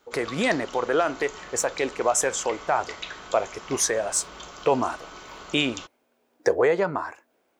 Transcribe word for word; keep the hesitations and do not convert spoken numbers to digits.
que viene por delante es aquel que va a ser soltado para que tú seas tomado. Y te voy a llamar